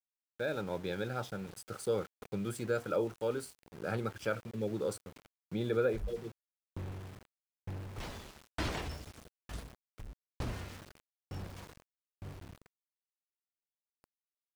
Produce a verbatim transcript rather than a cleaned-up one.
فعلا هو بيعملها عشان استخسار. القندوسي ده في الاول خالص الاهلي ما كانش عارف انه موجود اصلا. مين اللي بدا يفاوض؟